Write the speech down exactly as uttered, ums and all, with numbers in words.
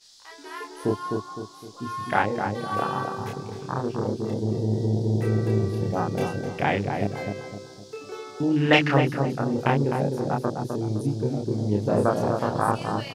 改改改，geil, geil, geil. Lecker, lecker, eingesetzt, mir selber